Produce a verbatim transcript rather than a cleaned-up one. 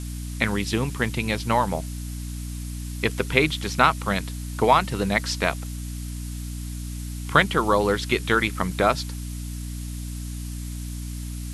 and resume printing as normal. If the page does not print, go on to the next step. Printer rollers get dirty from dust,